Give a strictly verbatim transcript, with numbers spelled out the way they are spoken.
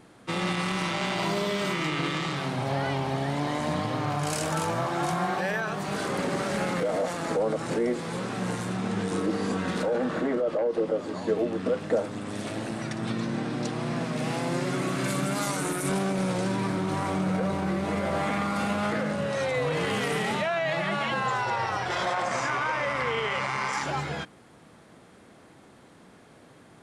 Ja, vorne noch sehen. Das ist auch ein Kleeblattauto, das ist der Uwe Böttger.